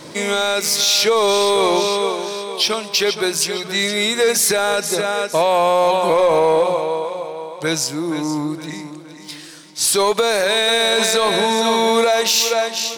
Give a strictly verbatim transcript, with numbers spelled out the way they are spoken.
از شوق چون که به زودی میرسد آقا به زودی صبح ظهورش